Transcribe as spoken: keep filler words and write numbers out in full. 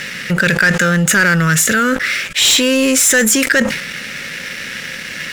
încărcată în țara noastră și să zic că